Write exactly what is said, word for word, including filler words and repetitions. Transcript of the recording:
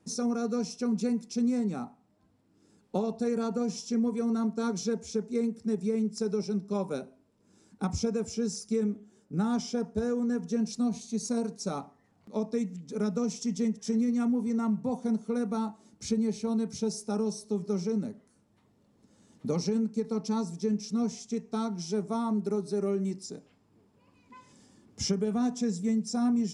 są radością dziękczynienia. O tej radości mówią nam także przepiękne wieńce dożynkowe, a przede wszystkim nasze pełne wdzięczności serca. O tej radości dziękczynienia mówi nam bochen chleba przyniesiony przez starostów dożynek. Dożynki to czas wdzięczności także wam, drodzy rolnicy. Przybywacie z wieńcami